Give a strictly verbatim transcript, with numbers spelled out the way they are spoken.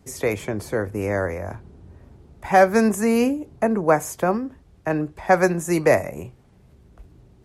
stations serve the area. Pevensey and Westham and Pevensey Bay.